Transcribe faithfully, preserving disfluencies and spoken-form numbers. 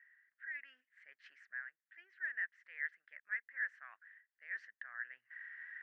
"Prudy," said she, smiling, "please run upstairs and get my parasol. There's a darling."